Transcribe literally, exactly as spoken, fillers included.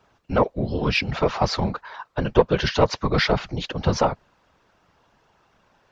Nauruischen Verfassung eine doppelte Staatsbürgerschaft nicht untersagt.